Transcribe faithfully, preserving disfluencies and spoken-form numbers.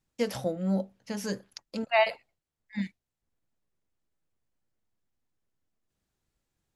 这些头目，就是应该。嗯